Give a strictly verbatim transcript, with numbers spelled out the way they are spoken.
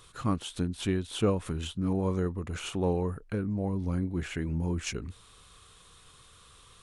Constancy itself is no other but a slower and more languishing motion.